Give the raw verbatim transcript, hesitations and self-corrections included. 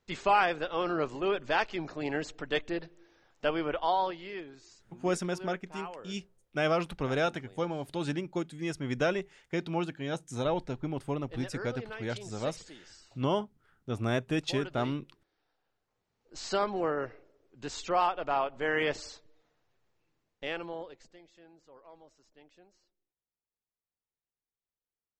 fifty-five, the owner of Lewitt Vacuum Cleaners, predicted that we would all use по ес ем ес маркетинг и най-важното, проверявате какво има в този линк, който ние сме ви дали, където може да кандидатствате за работа, ако има отворена позиция, която е подходяща за вас. Но да знаете, че там some were distraught about various animal extinctions or almost extinctions.